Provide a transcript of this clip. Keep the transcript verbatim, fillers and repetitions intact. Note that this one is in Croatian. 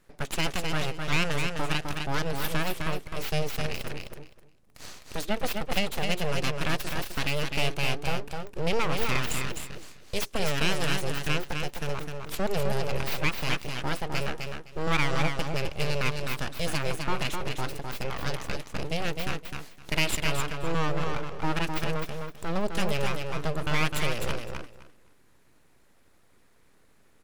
početama i planom povratka u odnos savjetnika i sensori. Kroz dopisnu priču vidimo da proces ostvarenja pijeteta nimalo jasan. Ispunjen razno raznim transportima, čudnim ljudima, svakojakih pozadina, moralno upitnim ili naprosto izravno pogrešnim postupcima od pojedinaca, greškama, novima, povratima, lutanjima, odugovlačenjima.